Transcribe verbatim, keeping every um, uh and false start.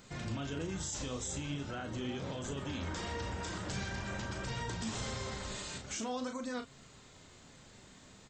مجله سیاسی رادیوی آزادی. شنوندگان